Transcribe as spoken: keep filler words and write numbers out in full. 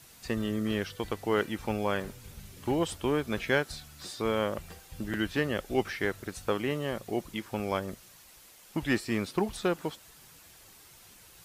не имея, что такое ай эф онлайн, то стоит начать с бюллетеня «Общее представление об ай эф онлайн». Тут есть и инструкция по